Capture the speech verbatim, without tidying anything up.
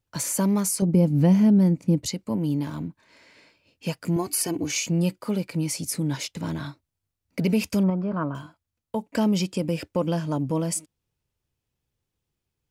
A sama sobě vehementně připomínám, jak moc jsem už několik měsíců naštvaná. Kdybych to nedělala, okamžitě bych podlehla bolesti